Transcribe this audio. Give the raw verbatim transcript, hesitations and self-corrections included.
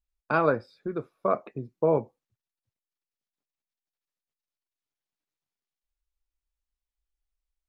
Alice, who the fuck is Bob?